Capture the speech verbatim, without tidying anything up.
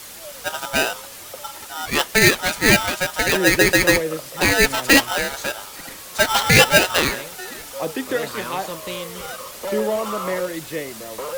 I think they're actually hot. Something. They were on the Mary J, bro.